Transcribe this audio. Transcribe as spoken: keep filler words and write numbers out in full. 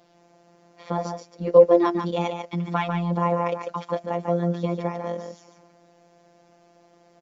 First, you open up the app and find nearby rides offered by volunteer drivers.